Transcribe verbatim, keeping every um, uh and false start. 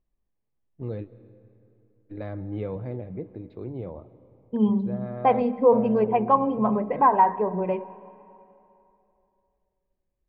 Người làm nhiều hay là biết từ chối nhiều ạ? Ừ. Thực ra Tại vì thường thì người thành công thì mọi người sẽ bảo là kiểu người đấy